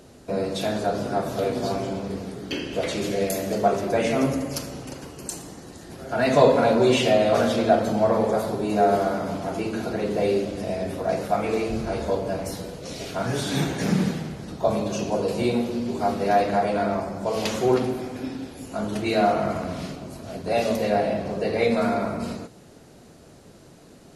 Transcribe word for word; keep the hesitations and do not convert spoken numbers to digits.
The chance that we have um, to achieve the, the qualification. And I hope and I wish, uh, honestly, that tomorrow will have to be a, a big, a great day uh, for our family. I hope that the fans to come in to support the team, to have the A E C Arena almost full, and to be uh, at the end of the, of the game uh,